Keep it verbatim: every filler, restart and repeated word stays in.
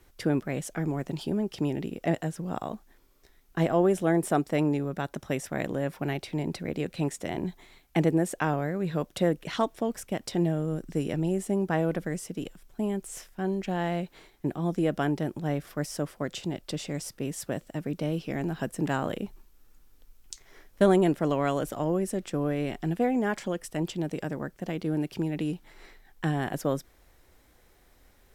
to embrace our more than human community as well. I always learn something new about the place where I live when I tune into Radio Kingston. And in this hour, we hope to help folks get to know the amazing biodiversity of plants, fungi, and all the abundant life we're so fortunate to share space with every day here in the Hudson Valley. Filling in for Laurel is always a joy and a very natural extension of the other work that I do in the community, uh, as well as